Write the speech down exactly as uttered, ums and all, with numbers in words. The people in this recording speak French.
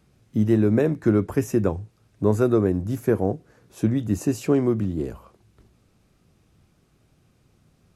Il est le même que le précédent, dans un domaine différent, celui des cessions immobilières.